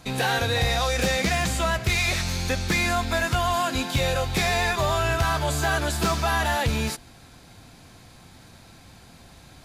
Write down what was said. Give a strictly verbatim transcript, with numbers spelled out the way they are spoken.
Tarde, hoy regreso a ti, te pido perdón y quiero que volvamos a nuestro paraíso.